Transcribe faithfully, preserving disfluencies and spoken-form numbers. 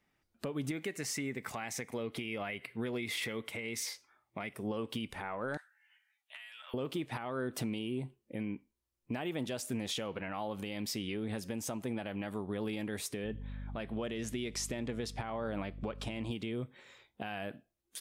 But we do get to see the classic Loki, like, really showcase, like, Loki power. And Loki power, to me, in not even just in this show, but in all of the M C U, has been something that I've never really understood. Like, what is the extent of his power and, like, what can he do? Uh,